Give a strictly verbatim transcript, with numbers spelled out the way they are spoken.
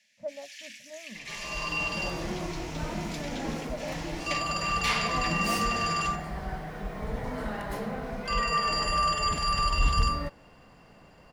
Connect the smooth.